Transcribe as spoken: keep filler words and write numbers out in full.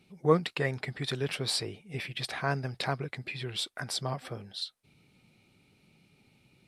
won't gain computer literacy if you just hand them tablet computers and smartphones.